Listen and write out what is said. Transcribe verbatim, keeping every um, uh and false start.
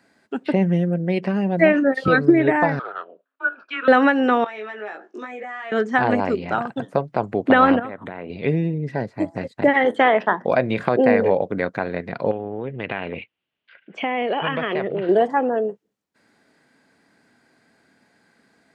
ใช่ไหม? มันไม่ได้ มันใชต่้องไหม? เค็มมันไม่ไดหรือ้ เปล่า? มันกินแล้วมันนอย มันแบบไม่ได้ รสชาอติะไม่ไรอถูกตะ ้อง ส้มตำปูปเลาร้านาะ ๆ แบบใด? เออ ใช่ ๆ ใช่ ๆ ใช่ ๆ ค่ะ ๆ โอ้ อันนี้เข้าใจหัวอืม อกเดียวกันเลยเนี่ย โอ๊ย ไม่ได้เลย ใช่ แล้วอาหมันบ่ารแซ่บ อย่างอื่นด้วย ถ้ามัน